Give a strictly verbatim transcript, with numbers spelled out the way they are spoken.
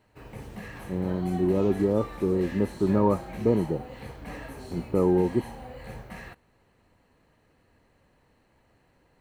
And the other guest is Mister Noah Benedict. And so we'll get